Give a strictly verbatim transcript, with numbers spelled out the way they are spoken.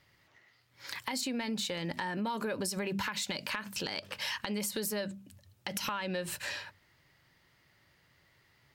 As you mentioned, uh, Margaret was a really passionate Catholic, and this was a, a time of